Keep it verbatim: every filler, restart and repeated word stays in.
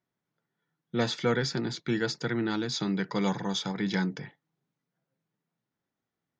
Las flores en espigas terminales son de color rosa brillante.